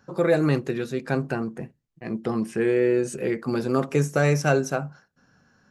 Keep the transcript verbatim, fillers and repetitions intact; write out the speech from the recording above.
Toco realmente, yo soy cantante. Entonces, eh, como es una orquesta de salsa,